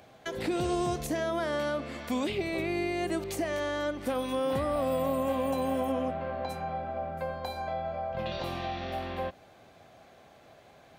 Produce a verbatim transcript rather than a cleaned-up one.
Aku tak mampu hidup tanpamu.